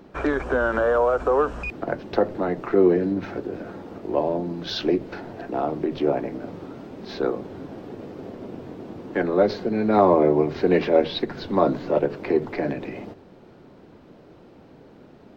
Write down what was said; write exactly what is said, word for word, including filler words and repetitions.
Houston, A O S, over. I've tucked my crew in for the long sleep, and I'll be joining them soon. In less than an hour, we'll finish our sixth month out of Cape Kennedy.